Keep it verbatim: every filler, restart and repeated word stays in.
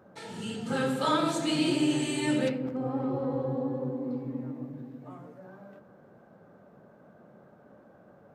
He performs miracles.